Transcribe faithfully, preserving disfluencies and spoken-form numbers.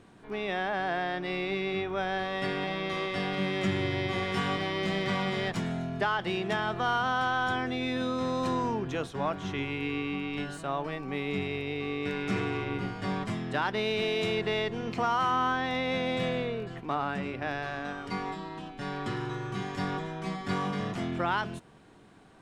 Me anyway. Daddy never knew just what she saw in me. Daddy didn't like my hair. Perhaps